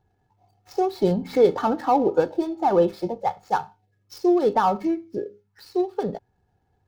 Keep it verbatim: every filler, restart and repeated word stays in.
苏洵是唐朝武则天在位时的宰相，苏味道之子苏奋的